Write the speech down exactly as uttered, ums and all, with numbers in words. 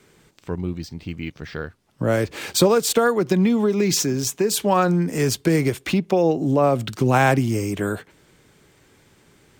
for movies and T V for sure. Right. So let's start with the new releases. This one is big. If people loved Gladiator,